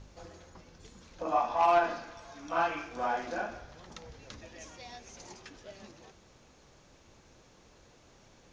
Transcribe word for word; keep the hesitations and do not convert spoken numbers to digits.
For the highest money raiser,